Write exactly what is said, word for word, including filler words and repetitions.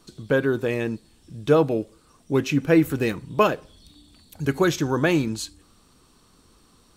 better than double what you pay for them. But the question remains,